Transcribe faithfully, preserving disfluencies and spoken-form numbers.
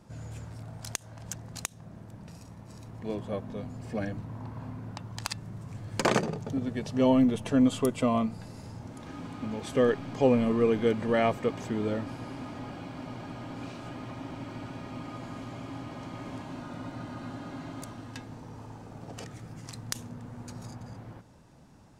blows out the flame. As it gets going, just turn the switch on and we'll start pulling a really good draft up through there.